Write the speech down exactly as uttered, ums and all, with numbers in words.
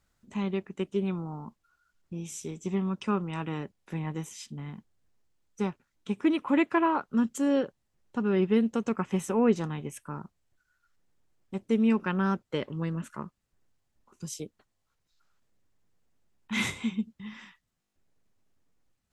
体力的にもいいし、自分も興味ある分野ですしね。じゃあ逆にこれから夏、多分イベントとかフェス多いじゃないですか。やってみようかなって思いますか、今年。